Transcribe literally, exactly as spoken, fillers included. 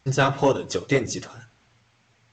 新加坡的酒店集团。